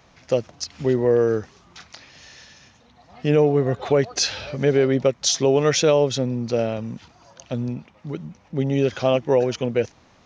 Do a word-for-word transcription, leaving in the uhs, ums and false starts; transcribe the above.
that we were, you know, we were quite maybe a wee bit slow on ourselves, and um, and we, we knew that Connacht were always going to be a